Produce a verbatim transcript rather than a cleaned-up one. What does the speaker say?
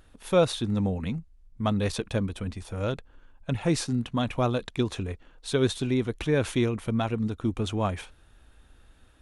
first in the morning, Monday, September twenty-third, and hastened my toilette guiltily, so as to leave a clear field for Madame the Cooper's wife.